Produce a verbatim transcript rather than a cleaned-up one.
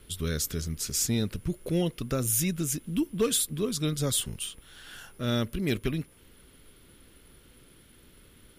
do S trezentos e sessenta por conta das idas, do, dois, dois grandes assuntos. Uh, primeiro, pelo